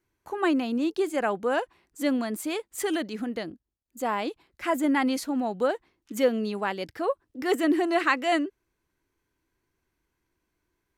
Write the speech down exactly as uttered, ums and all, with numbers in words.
खमायनायनि गेजेरावबो, जों मोनसे सोलो दिहुनदों, जाय खाजोनानि समावबो जोंनि वालेटखौ गोजोन होनो हागोन।